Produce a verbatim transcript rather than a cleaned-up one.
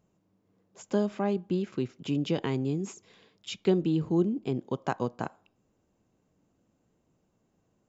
Stir Fry beef with ginger onions Chicken Bee Hoon and Otak Otak